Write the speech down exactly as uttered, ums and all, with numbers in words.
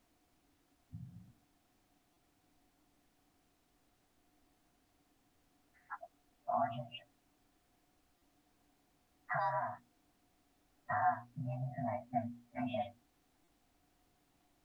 और हाँ हाँ ये भी सुना है।